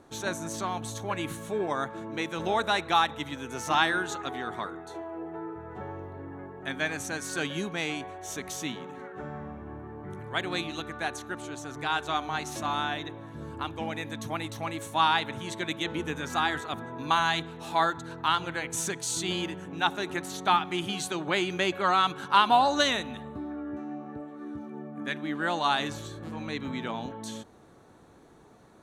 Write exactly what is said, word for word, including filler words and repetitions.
It says in Psalms twenty-four, may the Lord thy God give you the desires of your heart. And then it says, so you may succeed. Right away, you look at that scripture, it says, God's on my side. I'm going into twenty twenty-five, and he's going to give me the desires of my heart. I'm going to succeed. Nothing can stop me. He's the way maker. I'm, I'm all in. And then we realize, well, maybe we don't.